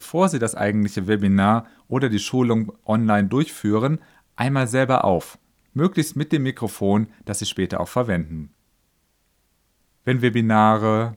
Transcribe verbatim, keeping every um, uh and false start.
bevor Sie das eigentliche Webinar oder die Schulung online durchführen, einmal selber auf, möglichst mit dem Mikrofon, das Sie später auch verwenden. Wenn Webinare